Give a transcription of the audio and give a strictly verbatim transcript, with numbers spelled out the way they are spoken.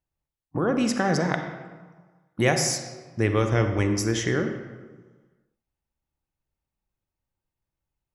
Where are these guys at? Yes, they both have wins this year.